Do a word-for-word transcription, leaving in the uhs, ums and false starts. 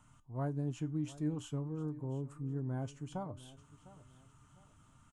Why then should we steal silver or gold from your master's house?